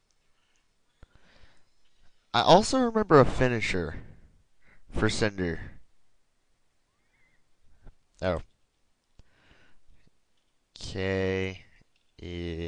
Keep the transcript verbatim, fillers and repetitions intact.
I also remember a finisher for Cinder. Oh. K. E.